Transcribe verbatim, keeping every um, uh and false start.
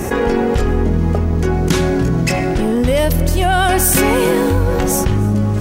You lift your sails